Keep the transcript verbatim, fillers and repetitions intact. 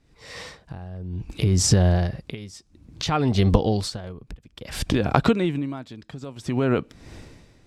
um, is uh, is challenging, but also a bit of a gift. Yeah, I couldn't even imagine, because obviously we're at